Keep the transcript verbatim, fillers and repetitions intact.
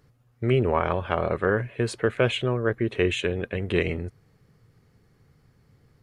Meanwhile, however, his professional reputation and gains